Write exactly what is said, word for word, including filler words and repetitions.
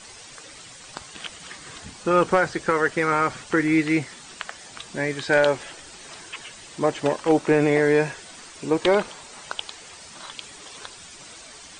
So the plastic cover came off pretty easy. Now you just have much more open area to look at.